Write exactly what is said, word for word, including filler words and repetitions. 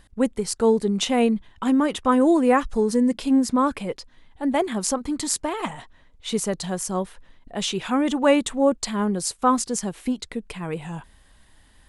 With this golden chain, I might buy all the apples in the king's market, and then have something to spare, she said to herself, as she hurried away toward town as fast as her feet could carry her.